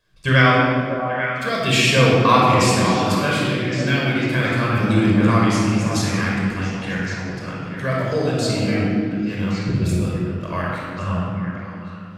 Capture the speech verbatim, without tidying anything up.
throughout throughout this show, obviously, especially because now we get kinda convoluted, but obviously he's the same actor playing the character the whole time. But throughout the whole M C U, you know, just the the arc, um